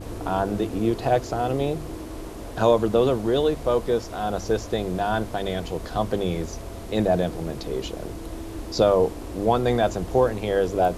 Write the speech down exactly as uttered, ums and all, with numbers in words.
on the E U taxonomy. However, those are really focused on assisting non-financial companies in that implementation. So one thing that's important here is that